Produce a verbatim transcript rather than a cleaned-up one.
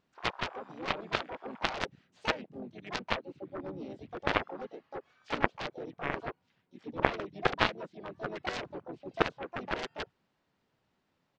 Così io mi vado a contare sei punti di vantaggio sui bolognesi che però, come detto, sono stati a riposo. I fideivalli di Verbania si mantiene terzo con successo al campionato.